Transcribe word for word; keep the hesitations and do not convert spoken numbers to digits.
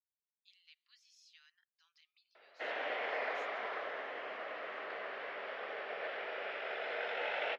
Il les positionne dans des milieux sous-réalistes.